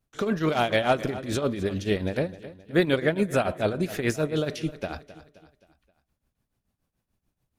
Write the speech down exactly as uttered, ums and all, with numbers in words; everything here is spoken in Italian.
scongiurare altri episodi del genere, venne organizzata la difesa della città.